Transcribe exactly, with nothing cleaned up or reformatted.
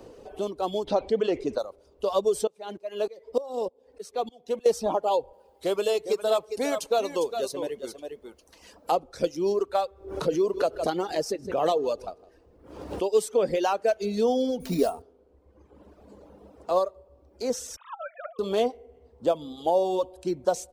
तो उनका मुंह था किबले की तरफ। तो अबू सुफियान कहने लगे, हो इसका मुंह किबले से हटाओ, किबले की तरफ पीठ कर दो, जैसे मेरी जैसे मेरी पीठ। अब खजूर का खजूर का तना ऐसे गाड़ा हुआ था, तो उसको हिलाकर यूं किया, और इस में जब मौत की दस्त